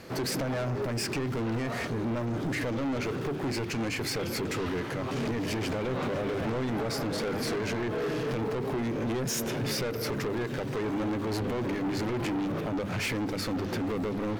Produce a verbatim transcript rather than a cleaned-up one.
Stania Pańskiego niech nam uświadamia, że pokój zaczyna się w sercu człowieka. Nie gdzieś daleko, ale w moim własnym sercu. Jeżeli ten pokój jest w sercu człowieka, pojednanego z Bogiem i z ludźmi, a święta są do tego dobrą